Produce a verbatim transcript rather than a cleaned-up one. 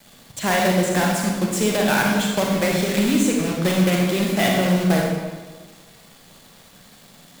Teile des ganzen Prozedere angesprochen. Welche Risiken bringen denn Genveränderungen bei